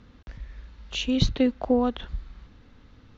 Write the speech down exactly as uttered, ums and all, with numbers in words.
чистый код